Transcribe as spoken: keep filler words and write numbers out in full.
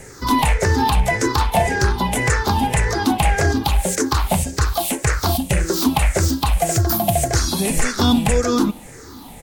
رفیقم برو